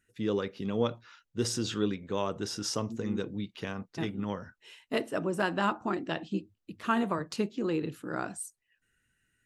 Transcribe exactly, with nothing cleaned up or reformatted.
feel like, you know what, this is really God. This is something mm-hmm. that we can't yeah. ignore. It was at that point that he, he kind of articulated for us